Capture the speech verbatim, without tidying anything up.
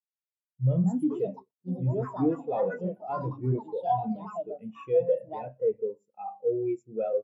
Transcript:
Mom's kitchen uses real flowers and other beautiful ornaments to ensure that their tables are always well